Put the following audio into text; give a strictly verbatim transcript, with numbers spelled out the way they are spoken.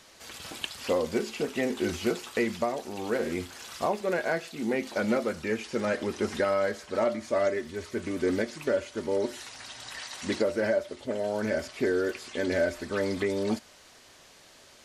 So this chicken is just about ready. I was going to actually make another dish tonight with this, guys, but I decided just to do the mixed vegetables because it has the corn, it has carrots, and it has the green beans.